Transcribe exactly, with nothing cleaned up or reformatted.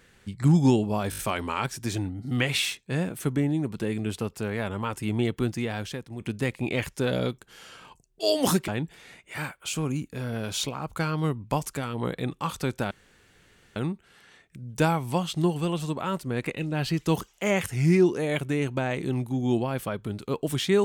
die Google wifi maakt. Het is een mesh hè, verbinding. Dat betekent dus dat uh, ja, naarmate je meer punten in je huis zet, moet de dekking echt uh, omgekeerd zijn. Ja, sorry. Uh, slaapkamer, badkamer en achtertuin. Daar was nog wel eens wat op aan te merken. En daar zit toch echt heel erg dichtbij een Google wifi punt. Uh, officieel